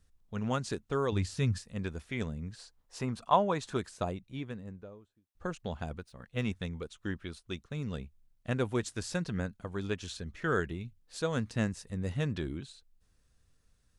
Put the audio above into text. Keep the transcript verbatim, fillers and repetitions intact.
when once it thoroughly sinks into the feelings, seems always to excite even in those whose personal habits are anything but scrupulously cleanly, and of which the sentiment of religious impurity, so intense in the Hindus,